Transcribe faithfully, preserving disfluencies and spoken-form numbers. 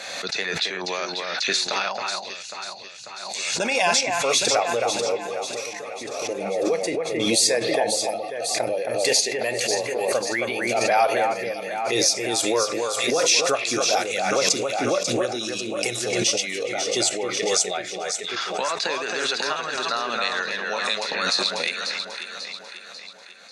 Related to uh, his style. Let me ask you first about Little Mo. What did you said? Kind of a distant mentor from reading about him, his his work. What struck you about him? What did, what really influenced you about his work and his life? Well, I'll tell you that there's a common denominator in what influences me.